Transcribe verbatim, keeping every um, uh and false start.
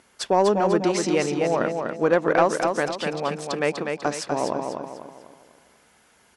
swallow no Medici anymore, whatever else the French king wants to make us swallow.